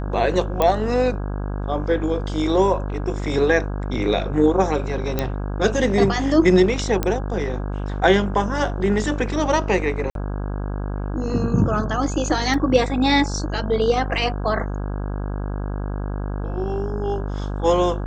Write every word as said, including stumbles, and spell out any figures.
banyak banget, sampai dua kilo itu fillet, gila, murah lagi harganya. Nggak tahu di, di Indonesia berapa ya? Ayam paha di Indonesia per kilo berapa ya kira-kira? Hmm, kurang tahu sih, soalnya aku biasanya suka beli ya per ekor. Oh, kalau